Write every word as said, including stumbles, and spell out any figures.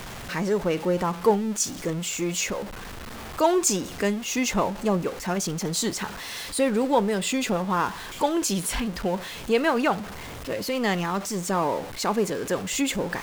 还是回归到供给跟需求。供给跟需求要有才会形成市场，所以如果没有需求的话，供给再多也没有用。对，所以呢，你要制造消费者的这种需求感，